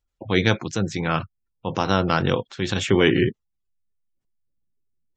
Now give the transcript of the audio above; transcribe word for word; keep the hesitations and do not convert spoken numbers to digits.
我应该不震惊啊，我把她的男友推下去喂鱼。